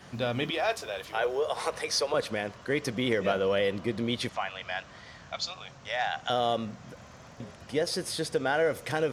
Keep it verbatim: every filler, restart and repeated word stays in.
And uh, maybe add to that if you want. I will. Oh, thanks so much, man. Great to be here, yeah. by the way, and good to meet you finally, man. Absolutely. Yeah. Um, I guess it's just a matter of kind of